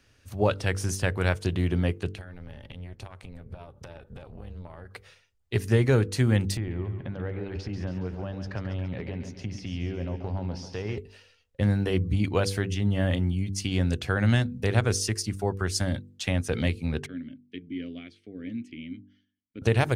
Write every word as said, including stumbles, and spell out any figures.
what Texas Tech would have to do to make the tournament, and you're talking about that that win mark. If they go two and two in the regular season with wins coming against T C U and Oklahoma State, and then they beat West Virginia and U T in the tournament, they'd have a sixty-four percent chance at making the tournament. They'd be a last four in team, but they'd have a